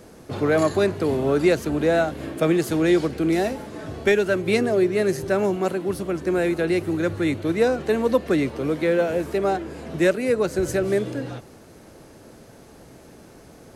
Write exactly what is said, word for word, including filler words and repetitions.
El programa Puente, hoy día Seguridad, Familia, Seguridad y Oportunidades, pero también hoy día necesitamos más recursos para el tema de habitabilidad, que es un gran proyecto. Hoy día tenemos dos proyectos, lo que era el tema de riego esencialmente.